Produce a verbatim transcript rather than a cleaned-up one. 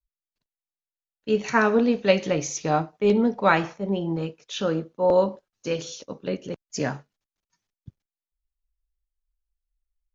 Bydd hawl i bleidleisio bum gwaith yn unig trwy bob dull o bleidleisio.